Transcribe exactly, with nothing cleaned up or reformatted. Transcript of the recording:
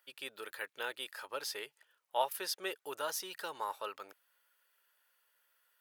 की दुर्घटना की खबर से ऑफिस में उदासी का माहौल बन